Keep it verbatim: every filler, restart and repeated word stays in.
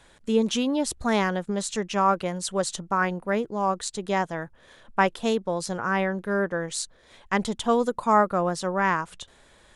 The ingenious plan of Mister Joggins was to bind great logs together by cables and iron girders, and to tow the cargo as a raft.